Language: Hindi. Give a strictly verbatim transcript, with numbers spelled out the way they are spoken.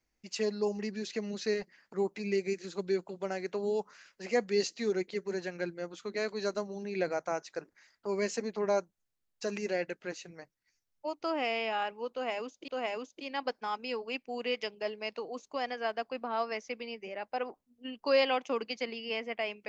पीछे लोमड़ी भी उसके मुंह से रोटी ले गई थी उसको बेवकूफ बना के, तो वो उसकी क्या बेइज्जती हो रखी है पूरे जंगल में। अब उसको क्या है, कोई ज्यादा मुंह नहीं लगाता आजकल, तो वैसे भी थोड़ा चल ही रहा है डिप्रेशन में। वो तो है यार, वो तो है, उसकी ना बदनामी हो गई पूरे जंगल में, तो उसको है ना ज्यादा कोई भाव वैसे भी नहीं दे रहा, पर कोयल और छोड़ के चली गई ऐसे टाइम पे।